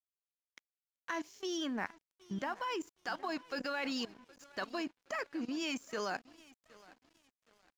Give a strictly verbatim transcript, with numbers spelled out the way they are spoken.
Афина, давай с тобой поговорим. С тобой так весело.